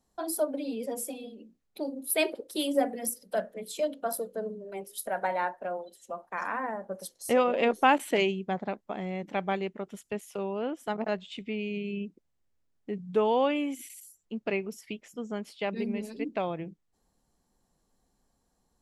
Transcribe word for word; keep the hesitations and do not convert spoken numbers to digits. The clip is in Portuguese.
Falando sobre isso, assim, tu sempre quis abrir um escritório para ti, ou tu passou pelo momento de trabalhar para outros locais, para outras Eu, eu pessoas? passei, pra tra- eh, trabalhei para outras pessoas. Na verdade, eu tive dois empregos fixos antes de abrir meu Uhum. escritório.